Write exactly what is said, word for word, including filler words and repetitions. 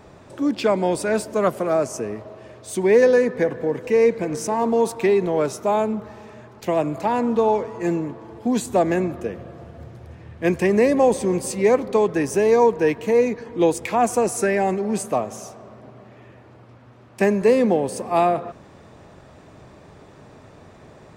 Escuchamos esta frase, suele per porque pensamos que no están tratando injustamente. Y tenemos un cierto deseo de que las cosas sean justas. Tendemos a